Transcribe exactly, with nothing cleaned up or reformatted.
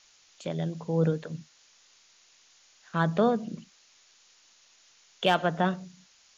चलन खोर हो तुम। हाँ तो क्या पता।